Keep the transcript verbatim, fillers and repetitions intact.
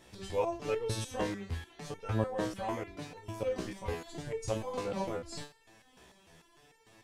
as well. Legos is from, from Denmark, where I'm from, and he thought it would be fun to paint some on the helmets.